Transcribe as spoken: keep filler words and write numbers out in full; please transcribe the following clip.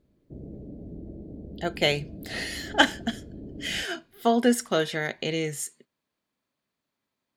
Okay. Full disclosure, it is